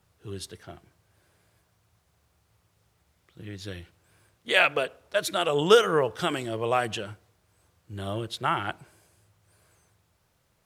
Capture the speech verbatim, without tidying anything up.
who is to come. So you say, yeah, but that's not a literal coming of Elijah. No, it's not.